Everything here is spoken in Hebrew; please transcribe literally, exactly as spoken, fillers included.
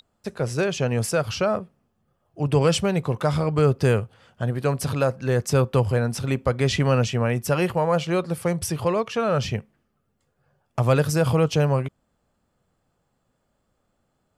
זה כזה שאני עושה עכשיו, הוא דורש ממני כל כך הרבה יותר. אני פתאום צריך לייצר תוכן, אני צריך להיפגש עם אנשים, אני צריך ממש להיות לפעמים פסיכולוג של אנשים. אבל איך זה יכול להיות שאני מרגיש?